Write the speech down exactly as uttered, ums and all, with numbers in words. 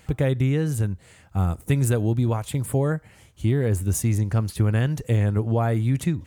ideas and uh, things that we'll be watching for here as the season comes to an end, and why you too